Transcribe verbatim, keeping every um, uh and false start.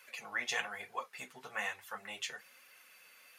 can regenerate what people demand from nature.